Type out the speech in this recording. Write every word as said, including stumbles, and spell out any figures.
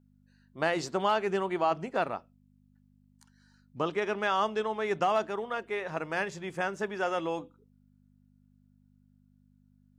मैं इज्तिमा के दिनों की बात नहीं कर रहा, बल्कि अगर मैं आम दिनों में यह दावा करूं ना कि हरमैन शरीफैन से भी ज्यादा लोग